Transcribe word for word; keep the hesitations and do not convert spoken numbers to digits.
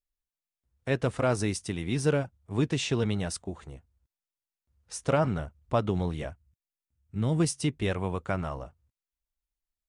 Эта фраза из телевизора вытащила меня с кухни. Странно, подумал я. Новости Первого канала.